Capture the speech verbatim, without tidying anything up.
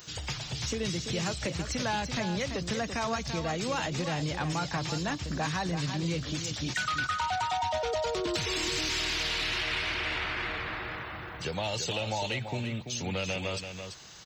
Shirin da ke haska fitila kan yadda talakawa ke rayuwa a birane amma kafin nan ga halin da duniyar ke ciki. Jama'a assalamu alaikum, sunana na